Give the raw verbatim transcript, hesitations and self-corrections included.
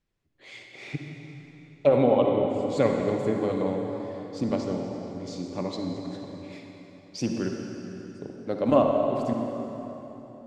だからもう、あの、そしたらもうよんせん歩あの、新橋の飯楽しんでいくしかない。シンプル。そう。なんかまあ、普通に